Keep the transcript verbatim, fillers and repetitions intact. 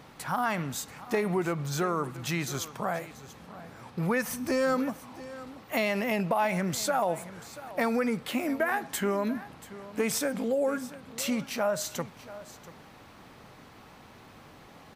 times they would observe Jesus pray, with them and, and by himself. And when he came back to them, they said, Lord, teach us to pray.